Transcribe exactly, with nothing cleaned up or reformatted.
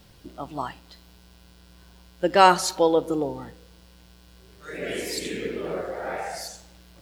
of light. The Gospel of the Lord. Praise to you, Lord Christ.